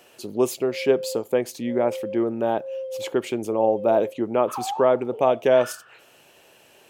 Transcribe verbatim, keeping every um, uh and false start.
of listenership. So thanks to you guys for doing that, subscriptions and all of that. If you have not subscribed to the podcast,